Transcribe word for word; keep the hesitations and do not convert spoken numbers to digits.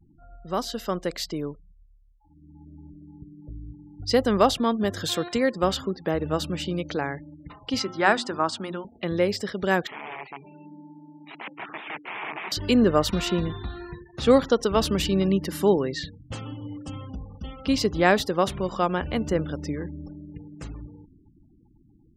Wassen van textiel. Zet een wasmand met gesorteerd wasgoed bij de wasmachine klaar. Kies het juiste wasmiddel en lees de gebruiksaanwijzing. In de wasmachine. Zorg dat de wasmachine niet te vol is. Kies het juiste wasprogramma en temperatuur.